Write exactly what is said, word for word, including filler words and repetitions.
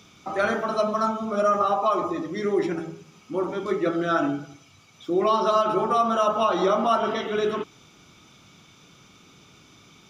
तेरे पड़दम्बना मेरा ना भगत च भी रोशन मुड़ के कोई जम्मिया नहीं। सोलह साल छोटा मेरा भाई आ मल के गले तो